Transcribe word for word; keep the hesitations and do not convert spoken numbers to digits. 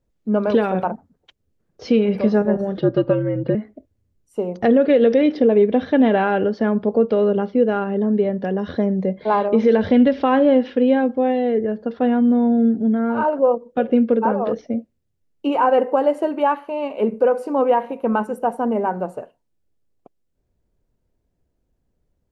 No me gusta para Claro. nada. Sí, es que se hace Entonces, mucho totalmente. sí, Es lo que, lo que he dicho, la vibra general, o sea, un poco todo, la ciudad, el ambiente, la gente. Y si claro. la gente falla, es fría, pues ya está fallando un- una Algo, parte importante, claro. sí. Y a ver, ¿cuál es el viaje, el próximo viaje que más estás anhelando hacer?